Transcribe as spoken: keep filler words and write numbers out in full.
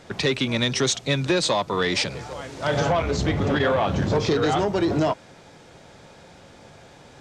are taking an interest in this operation. I just wanted to speak with Rhea Rogers. Okay, there's nobody, no.